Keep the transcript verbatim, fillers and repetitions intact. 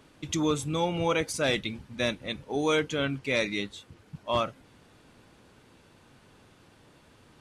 It was no more exciting than an overturned carriage, or